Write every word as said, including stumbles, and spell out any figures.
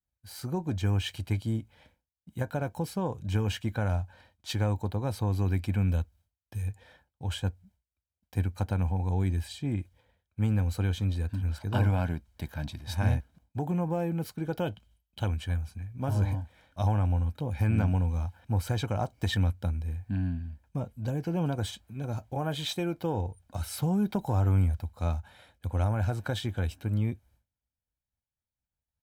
すごく常識的やからこそ常識から違うことが想像できるんだっておっしゃってる方の方が多いですし、みんなもそれを信じてやってるんですけど、うん、あるあるって感じですね、はい、僕の場合の作り方は多分違いますね。まずアホなものと変なものがもう最初からあってしまったんで、うん、まあ誰とでもなんかなんかお話ししてると、あ、そういうとこあるんやとか、これあまり恥ずかしいから人に